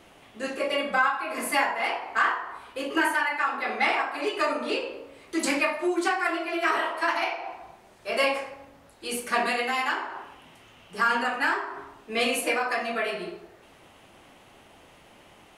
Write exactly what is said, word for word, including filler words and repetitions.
दूध के तेरे बाप के घर से आता है? हाँ, इतना सारा काम क्या मैं अकेली करूंगी? तुझे क्या पूजा करने के लिए यहाँ रखा है? ये देख, इस घर में रहना है ना, ध्यान रखना, मेरी सेवा करनी पड़ेगी।